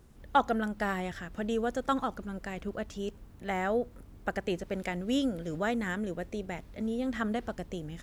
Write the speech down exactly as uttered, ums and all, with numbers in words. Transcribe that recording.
ออกกำลังกายอะค่ะพอดีว่าจะต้องออกกำลังกายทุกอาทิตย์แล้วปกติจะเป็นการวิ่งหรือว่ายน้ำหรือว่าตีแบดอันนี้ยังทำได้ปกติไหมคะ